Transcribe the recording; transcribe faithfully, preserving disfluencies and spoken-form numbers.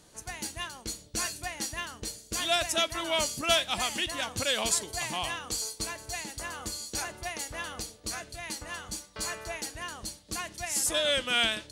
Let everyone pray. Aha, media pray also. Aha. Say amen.